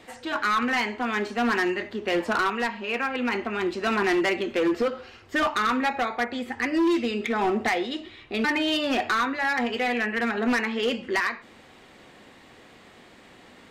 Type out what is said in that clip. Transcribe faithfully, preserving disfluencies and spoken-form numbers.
First Amla ఎంత మంచిదో మనందరికీ తెలుసు, ఆమ్లా హెయిర్ ఆయిల్ ఎంత మంచిదో మనందరికీ తెలుసు. సో ఆమ్లా ప్రాపర్టీస్ అన్ని దీంట్లో ఉంటాయి. కానీ ఆమ్లా హెయిర్ ఆయిల్ ఉండడం వల్ల మన హెయిర్ బ్లాక్